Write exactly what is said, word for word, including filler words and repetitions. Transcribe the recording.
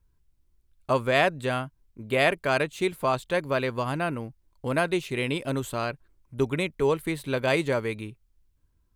ਅਵੈਧ ਜਾਂ ਗ਼ੈਰ ਕਾਰਜਸ਼ੀਲ ਫਾਸਟੈਗ ਵਾਲੇ ਵਾਹਨਾਂ ਨੂੰ ਉਨ੍ਹਾਂ ਦੀ ਸ਼੍ਰੇਣੀ ਅਨੁਸਾਰ ਦੁੱਗਣੀ ਟੋਲ ਫ਼ੀਸ ਲਗਾਈ ਜਾਵੇਗੀ।